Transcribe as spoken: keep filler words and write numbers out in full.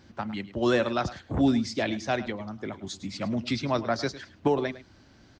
también poderlas judicializar y llevar ante la justicia. Muchísimas gracias por la